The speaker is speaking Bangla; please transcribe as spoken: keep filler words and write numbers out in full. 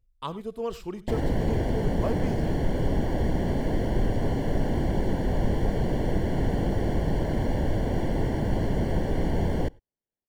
আমি তো তোমার শরীরচর্চা দেখে ভয় পেয়ে যাই।